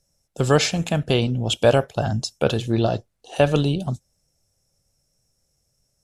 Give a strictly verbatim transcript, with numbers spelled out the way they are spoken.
The Russian campaign was better planned, but it relied heavily on